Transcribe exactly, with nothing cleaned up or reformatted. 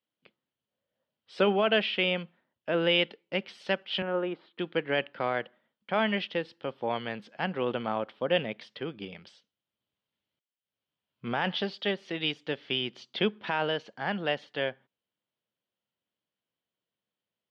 So what a shame a late, exceptionally stupid red card tarnished his performance and ruled him out for the next two games. Manchester City's defeats to Palace and Leicester